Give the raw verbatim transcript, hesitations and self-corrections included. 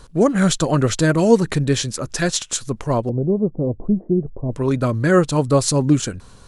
One has to understand all the conditions attached to the problem in order to appreciate properly the merit of the solution.